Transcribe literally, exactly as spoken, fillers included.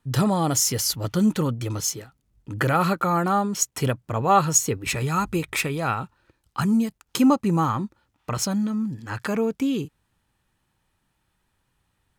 वर्धमानस्य स्वतन्त्रोद्यमस्य, ग्राहकाणां स्थिरप्रवाहस्य विषयापेक्षया अन्यत् किमपि मां प्रसन्नं न करोति।